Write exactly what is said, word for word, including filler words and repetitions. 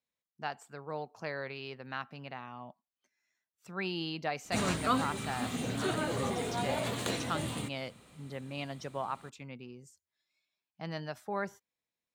That's the role clarity, the mapping it out. Three, dissecting the process, chunking it into manageable opportunities. And then the fourth